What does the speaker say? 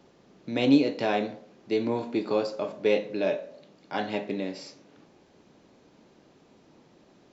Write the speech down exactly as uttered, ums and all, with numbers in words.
many A time they move because of bad blood unhappiness